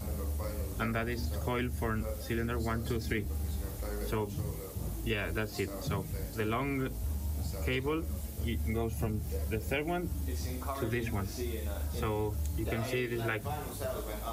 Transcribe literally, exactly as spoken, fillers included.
and that is coil for cylinder one, two, three. So yeah, that's it. So the long cable it goes from the third one to this one. So you can see it is like